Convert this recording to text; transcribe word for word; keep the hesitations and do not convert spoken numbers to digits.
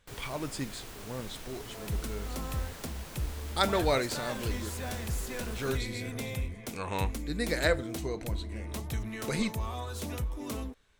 politics run sports, bro, because I know why they signed Blake Griffin. Jerseys and everything. Uh-huh. The nigga averaging twelve points a game. But he